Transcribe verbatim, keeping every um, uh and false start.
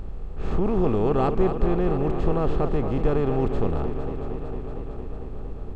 শুরু হলো রাতের ট্রেনের মূর্ছনার সাথে গিটারের মূর্ছনা।